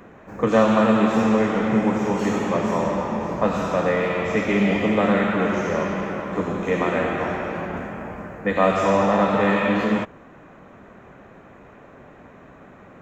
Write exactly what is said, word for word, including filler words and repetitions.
그러자 많은 예수님을 높은 곳으로 데리고 가서 환숫간에 세계의 모든 나라를 보여주며 그분께 말하였다. 내가 저 나라들의 무슨